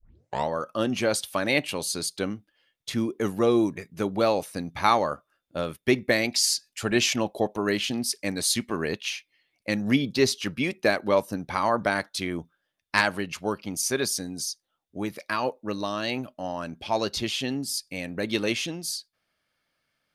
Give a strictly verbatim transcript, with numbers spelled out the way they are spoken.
our unjust financial system to erode the wealth and power of big banks, traditional corporations, and the super rich, and redistribute that wealth and power back to average working citizens without relying on politicians and regulations?